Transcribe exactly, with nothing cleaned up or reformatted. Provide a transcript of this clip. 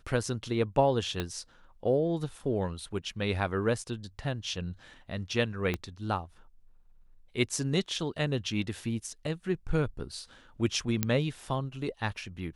presently abolishes all the forms which may have arrested attention and generated love. Its initial energy defeats every purpose which we may fondly attribute